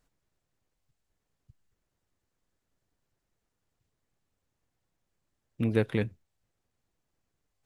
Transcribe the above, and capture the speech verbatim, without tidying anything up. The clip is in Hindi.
एग्जैक्टली।